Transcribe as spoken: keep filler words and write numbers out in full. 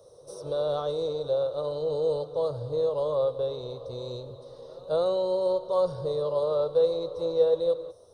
إسماعيل أن طهر بيتي أن طهر بيتي